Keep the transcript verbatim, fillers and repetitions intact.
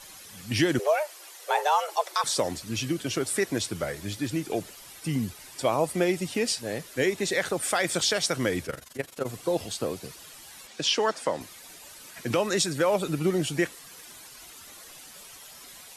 jeu de bois, maar dan op afstand. Dus je doet een soort fitness erbij. Dus het is niet op tien, twaalf metertjes. Nee, nee het is echt op vijftig, zestig meter. Je hebt het over kogelstoten. Een soort van. En dan is het wel de bedoeling zo dicht